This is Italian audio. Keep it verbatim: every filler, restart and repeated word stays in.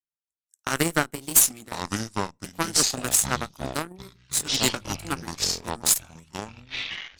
Aveva bellissimi denti. Aveva Quando bellissimi conversava con denti. donne, sorrideva Quando continuamente, conversava con dimostrando donne,